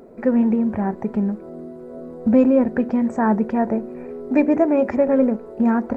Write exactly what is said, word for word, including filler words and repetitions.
വേണ്ടിയും പ്രാർത്ഥിക്കുന്നു. ബലിയർപ്പിക്കാൻ സാധിക്കാതെ വിവിധ മേഖലകളിലും യാത്ര